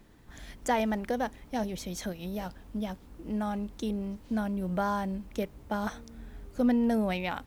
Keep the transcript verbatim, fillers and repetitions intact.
ใจมันก็แบบอยากอยู่เฉยๆอยากอยากนอนกินนอนอยู่บ้านเก็ตปะคือมันเหนื่อยอ่ะ